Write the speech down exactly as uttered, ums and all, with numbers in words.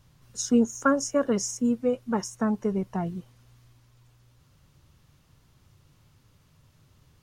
Su infancia recibe bastante detalle.